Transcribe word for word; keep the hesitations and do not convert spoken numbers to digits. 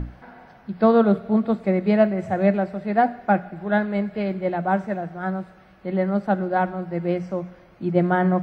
y todos los puntos que debieran de saber la sociedad, particularmente el de lavarse las manos, el de no saludarnos de beso y de mano.